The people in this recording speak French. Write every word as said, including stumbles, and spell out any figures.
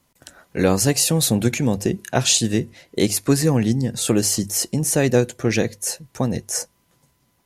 Leurs actions sont documentées, archivées et exposées en ligne sur le site inside out project point net.